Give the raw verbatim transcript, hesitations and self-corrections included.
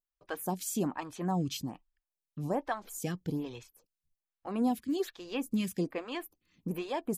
что-то совсем антинаучное. В этом вся прелесть. У меня в книжке есть несколько мест, где я писала